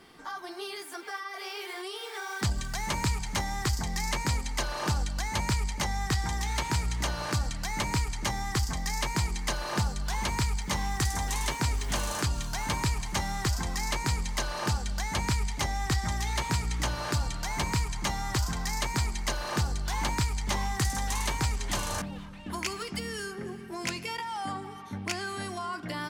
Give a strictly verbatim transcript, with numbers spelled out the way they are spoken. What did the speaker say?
All we need is somebody to lean on. What will we do when we get home? Will we walk down